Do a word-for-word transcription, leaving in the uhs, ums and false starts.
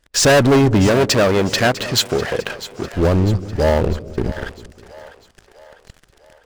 Sadly, the young Italian tapped his forehead with one long finger.